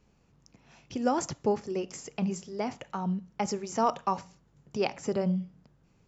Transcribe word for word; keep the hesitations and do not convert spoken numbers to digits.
He lost both legs and his left arm as a result of the accident